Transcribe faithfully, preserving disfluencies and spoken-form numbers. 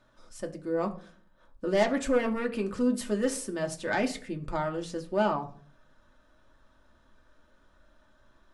said the girl. "The laboratory work includes for this semester ice cream parlors as well."